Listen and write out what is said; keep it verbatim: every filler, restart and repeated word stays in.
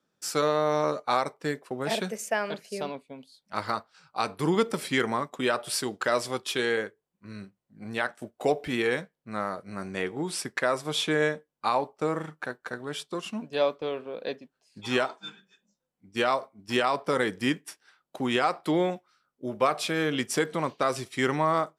С Арте, какво беше? Артесано Films. Аха. А другата фирма, която се оказва, че м- някакво копие на, на него, се казваше Outer... Как, как беше точно? The Outer Edit. The, The, The Outer Edit, която обаче лицето на тази фирма